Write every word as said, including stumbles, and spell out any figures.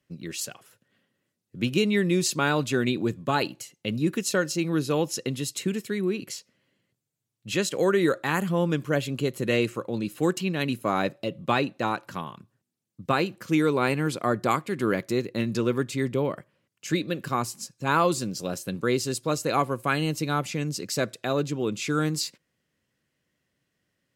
yourself. Begin your new smile journey with Byte, and you could start seeing results in just two to three weeks. Just order your at-home impression kit today for only fourteen ninety-five dollars at byte dot com. Byte clear aligners are doctor-directed and delivered to your door. Treatment costs thousands less than braces, plus they offer financing options, accept eligible insurance.